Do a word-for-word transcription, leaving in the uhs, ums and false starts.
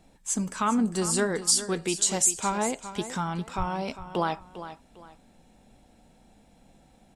Some common Some desserts common would be chess pie, pecan pie, black black.